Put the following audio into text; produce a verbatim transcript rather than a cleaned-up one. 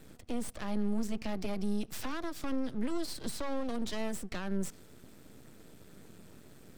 ist ein Musiker, der die Pfade von Blues, Soul und Jazz ganz